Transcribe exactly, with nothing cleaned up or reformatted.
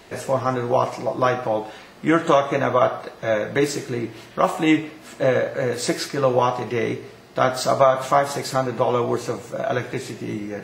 a four hundred watt light bulb, you're talking about uh, basically roughly uh, uh, six kilowatt a day. That's about five, six hundred dollars worth of uh, electricity uh,